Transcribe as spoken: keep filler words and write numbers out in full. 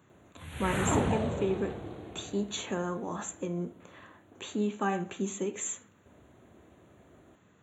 My second favorite teacher was in P five and P six.